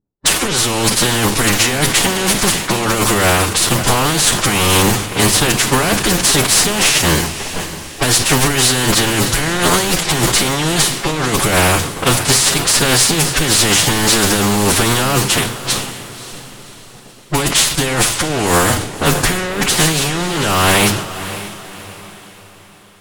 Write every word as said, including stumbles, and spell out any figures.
results in a projection of the photographs upon a screen in such rapid succession as to present an apparently continuous photograph of the successive positions of the moving object, which therefore appear to the human eye